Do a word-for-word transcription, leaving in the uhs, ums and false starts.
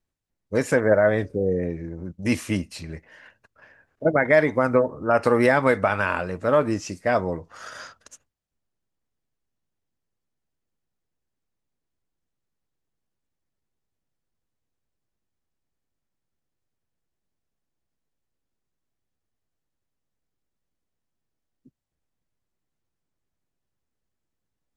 Questo è veramente difficile. Poi magari quando la troviamo è banale, però dici, cavolo.